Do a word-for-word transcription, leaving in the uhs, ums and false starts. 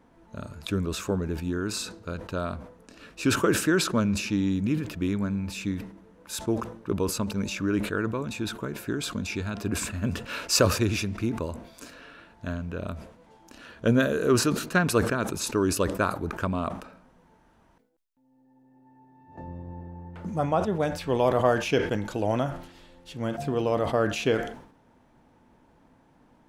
uh, during those formative years. But uh, she was quite fierce when she needed to be, when she spoke about something that she really cared about, and she was quite fierce when she had to defend South Asian people. And, uh, and it was at times like that that stories like that would come up. My mother went through a lot of hardship in Kelowna. She went through a lot of hardship